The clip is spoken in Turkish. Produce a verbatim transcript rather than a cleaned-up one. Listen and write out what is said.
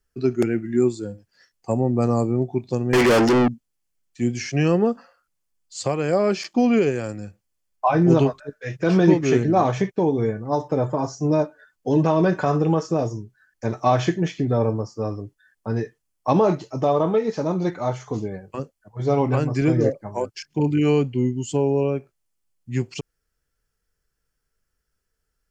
da görebiliyoruz yani. Tamam ben abimi kurtarmaya geldim diye düşünüyor ama Sara'ya aşık oluyor yani. Aynı o zamanda beklenmedik bir şekilde yani. Aşık da oluyor yani. Alt tarafı aslında onu tamamen kandırması lazım. Yani aşıkmış gibi davranması lazım. Hani ama davranmaya geç adam direkt aşık oluyor yani. yani o yüzden rol yapmasına gerek direkt aşık oluyor. Duygusal olarak yıpranıyor.